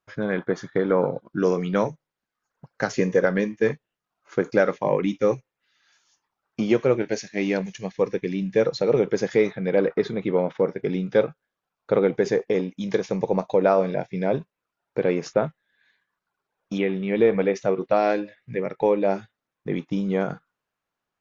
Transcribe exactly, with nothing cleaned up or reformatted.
Al final el P S G lo, lo dominó casi enteramente, fue claro favorito. Y yo creo que el P S G iba mucho más fuerte que el Inter. O sea, creo que el P S G en general es un equipo más fuerte que el Inter. Creo que el P S el Inter está un poco más colado en la final, pero ahí está. Y el nivel de Dembélé está brutal, de Barcola, de Vitinha.